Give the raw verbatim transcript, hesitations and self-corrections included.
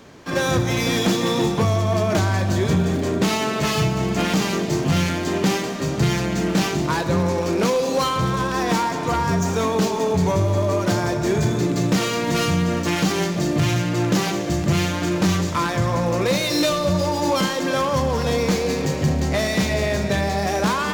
Love you, but I do. I don't know why I cry so, but I do. I only know I'm lonely, and that I